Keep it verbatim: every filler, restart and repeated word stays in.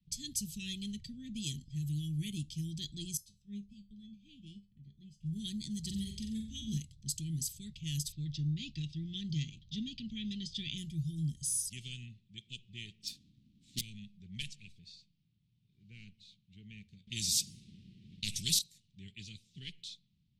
intensifying in the Caribbean, having already killed at least three people in Haiti and at least one in the Dominican Republic. The storm is forecast for Jamaica through Monday. Jamaican Prime Minister Andrew Holness. Given the update from the Met Office that Jamaica is at risk, there is a threat